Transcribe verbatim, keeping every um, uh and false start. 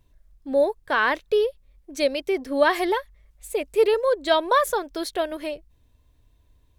ମୋ କାର୍‌ଟି ଯେମିତି ଧୁଆ ହେଲା, ସେଥିରେ ମୁଁ ଜମା ସନ୍ତୁଷ୍ଟ ନୁହେଁ।